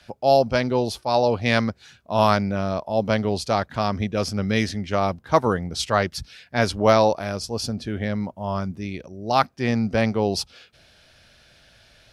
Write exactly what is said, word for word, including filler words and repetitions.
All Bengals. Follow him on uh, all bengals dot com. He does an amazing job covering the Stripes, as well as listen to him on the Locked In Bengals